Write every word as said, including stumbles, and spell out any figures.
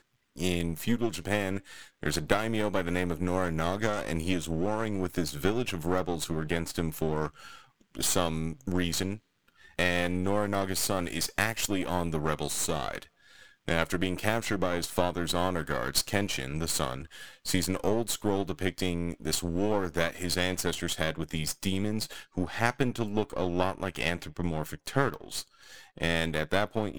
In feudal Japan, there's a daimyo by the name of Norinaga, and he is warring with this village of rebels who are against him for some reason, and Norinaga's son is actually on the rebels' side. Now, after being captured by his father's honor guards, Kenshin, the son, sees an old scroll depicting this war that his ancestors had with these demons who happen to look a lot like anthropomorphic turtles. And at that point,